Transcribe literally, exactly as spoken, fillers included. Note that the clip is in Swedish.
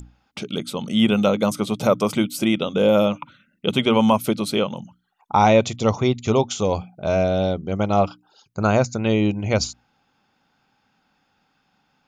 liksom, i den där ganska så täta slutstriden. Det är, jag tyckte det var maffigt att se honom. Nej, jag tyckte det var skitkul också. Eh, jag menar, den här hästen är ju en häst